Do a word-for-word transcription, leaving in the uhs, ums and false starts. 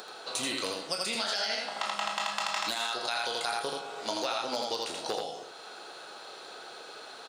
Piye kok? Wedi masalahe. Nah aku katut-katut mengko aku nampa duka.